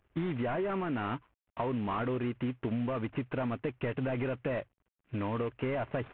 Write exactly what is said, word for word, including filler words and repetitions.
ಈ ವ್ಯಾಯಾಮನ ಅವನ್ ಮಾಡೋ ರೀತಿ ತುಂಬಾ ವಿಚಿತ್ರ ಮತ್ತೆ ಕೆಟ್ಟದಾಗಿರತ್ತೆ, ನೋಡೋಕೆ ಅಸಹ್ಯ.